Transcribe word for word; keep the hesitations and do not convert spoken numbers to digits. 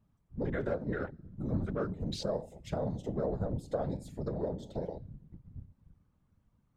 Later that year, Kunzberg himself challenged Wilhelm Steinitz for the world title.